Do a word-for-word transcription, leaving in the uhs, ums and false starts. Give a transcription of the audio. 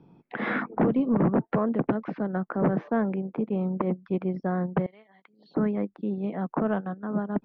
Kuri uru rutonde Pacson akaba asanga indirimbo ebyiri za mbere arizo yagiye akorana n'abaraperi